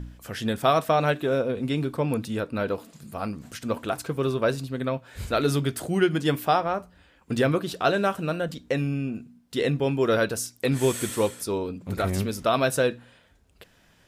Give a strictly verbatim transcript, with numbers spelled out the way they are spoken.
verschiedenen Fahrradfahrern halt äh, entgegengekommen und die hatten halt auch, waren bestimmt auch Glatzköpfe oder so, weiß ich nicht mehr genau, sind alle so getrudelt mit ihrem Fahrrad und die haben wirklich alle nacheinander die N, die N-Bombe oder halt das N-Wort gedroppt, so. Und da okay. dachte ich mir so damals halt,